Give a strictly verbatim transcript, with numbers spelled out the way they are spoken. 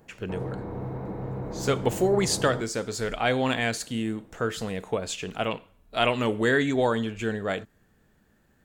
entrepreneur. So before we start this episode, I want to ask you personally a question. I don't I don't know where you are in your journey right now.